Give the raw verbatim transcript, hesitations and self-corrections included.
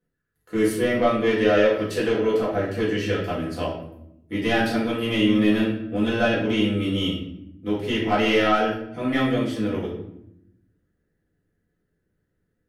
그 수행 방도에 대하여 구체적으로 다 밝혀주시었다면서 위대한 장군님의 이윤에는 오늘날 우리 인민이 높이 발휘해야 할 혁명정신으로부터